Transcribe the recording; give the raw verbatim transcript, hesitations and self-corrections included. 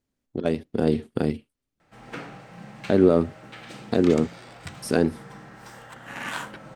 ايوه ايوه ايوه. حلو اوي. حلو اوي. اسألني.